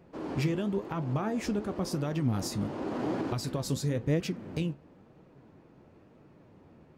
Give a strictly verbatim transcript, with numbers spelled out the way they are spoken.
gerando abaixo da capacidade máxima. A situação se repete em